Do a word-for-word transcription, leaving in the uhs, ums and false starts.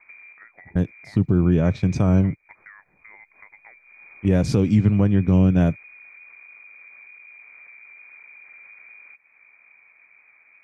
Right? Super reaction time. Yeah, so even when you're going at